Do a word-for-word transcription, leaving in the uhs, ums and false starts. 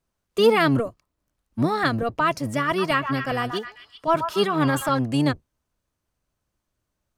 अति राम्रो! म हाम्रो पाठ जारी राख्नका लागि पर्खिरहन सक्दिनँ।